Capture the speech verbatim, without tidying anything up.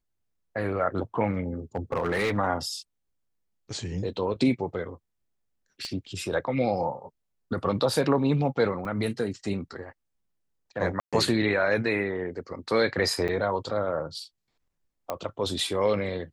ayudarlos con, con problemas Sí, de todo tipo, pero si quisiera como de pronto hacer lo mismo, pero en un ambiente distinto, ya. Tener más ok. posibilidades de, de pronto de crecer a otras, a otras posiciones,